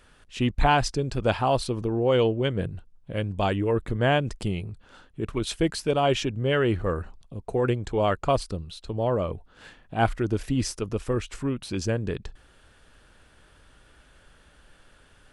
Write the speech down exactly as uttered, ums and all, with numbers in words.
She passed into the house of the royal women, and by your command, king, it was fixed that I should marry her, according to our customs, tomorrow, after the feast of the first fruits is ended.